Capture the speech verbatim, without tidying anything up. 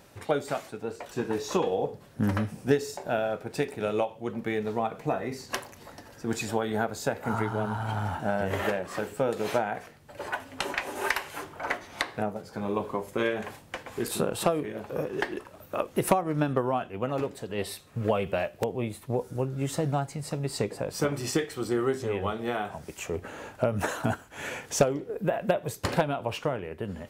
close up to the to the saw, mm-hmm. this uh, particular lock wouldn't be in the right place, so which is why you have a secondary ah, one uh, yeah. there. So further back. Now that's going to lock off there. This so, so uh, if I remember rightly, when I looked at this way back, what we what, what did you say? nineteen seventy-six. seventy-six was the original yeah, one. Yeah. Can't be true. Um, so that that was came out of Australia, didn't it?